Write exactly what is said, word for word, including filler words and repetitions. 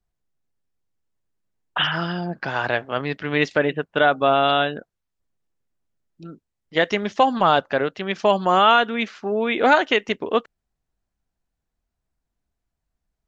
Ah, cara, a minha primeira experiência de trabalho. hum, Já tinha me formado, cara. Eu tinha me formado e fui. Ah, que tipo, eu